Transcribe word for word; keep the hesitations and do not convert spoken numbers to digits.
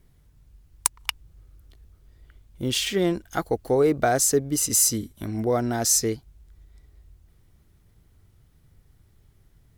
Nhwiren akɔkɔɔ ebaasa bi sisi mboɔ no ase.